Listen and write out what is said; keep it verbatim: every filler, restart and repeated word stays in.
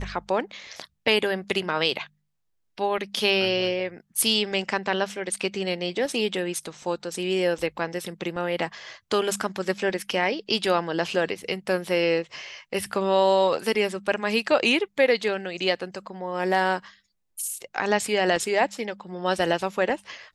a Japón, pero en primavera, Anda. porque sí, me encantan las flores que tienen ellos y yo he visto fotos y videos de cuando es en primavera, todos los campos de flores que hay y yo amo las flores, entonces es como, sería súper mágico ir, pero yo no iría tanto como a la, a la ciudad, a la ciudad, sino como más a las afueras,